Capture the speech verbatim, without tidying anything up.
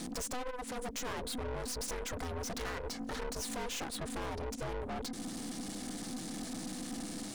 Disturbing the further tribes when more substantial game was at hand, the hunters' first shots were fired into the underwood.